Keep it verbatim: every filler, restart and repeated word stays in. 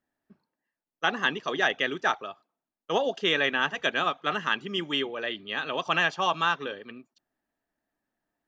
ร้านอาหารที่เขาใหญ่แกรู้จักเหรอเราว่าโอเคเลยนะถ้าเกิดว่าแบบร้านอาหารที่มีวิวอะไรอย่างเงี้ยเราว่าเขาน่าจะชอบมากเลยมัน